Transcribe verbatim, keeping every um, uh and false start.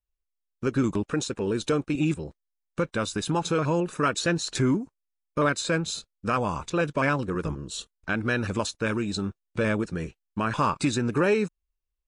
The Google principle is don't be evil. But does this motto hold for AdSense too? O AdSense, thou art led by algorithms, and men have lost their reason. Bear with me, my heart is in the grave.